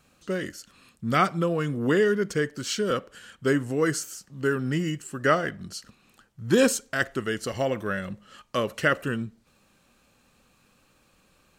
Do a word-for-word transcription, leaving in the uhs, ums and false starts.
space. Not knowing where to take the ship, they voice their need for guidance. This activates a hologram of Captain